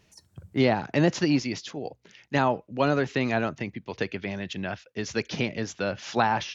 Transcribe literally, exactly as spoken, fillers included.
Yeah, and that's the easiest tool. Now, one other thing I don't think people take advantage enough is the can is the Flash